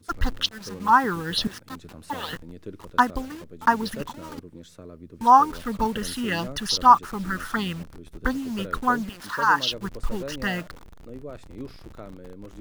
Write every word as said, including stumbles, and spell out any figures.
pictures admirers who I believe I was the only longed for Boadicea to stalk from her frame, bringing me corned beef hash with poached egg.